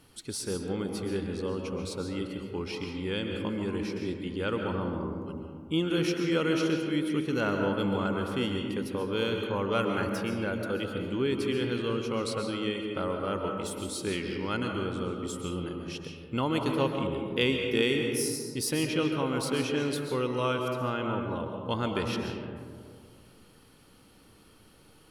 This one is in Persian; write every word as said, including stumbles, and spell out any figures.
که سوم تیر هزار و چهارصد و یک خورشیدیه میخوام یه رشته دیگر رو با هم مرور کنیم. این رشته یا رشته توییت رو که در واقع معرفی یک کتابه، کاربر متین در تاریخ دو تیر هزار و چهارصد و یک برابر با بیست و سه ژوئن دو هزار و بیست و دو نوشته. نام کتاب اینه: eight dates Essential Conversations for a Lifetime of Love. با هم بشنویم.